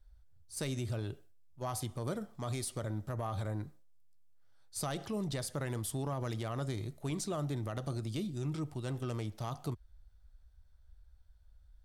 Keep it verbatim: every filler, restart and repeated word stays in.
செய்திகள் வாசிப்பவர் Maheswaran Prabhakaran. Cyclone jasper எனும் சூறாவளியானது குயின்ஸ்லாந்தின் வடபகுதியை இன்று புதன்கிழமை தாக்கும்